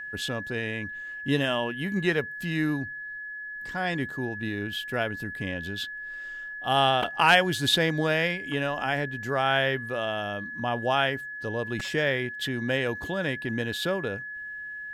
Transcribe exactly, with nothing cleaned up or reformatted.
or something, you know, you can get a few kind of cool views driving through Kansas. Uh, I was the same way. You know, I had to drive uh, my wife, the lovely Shay, to Mayo Clinic in Minnesota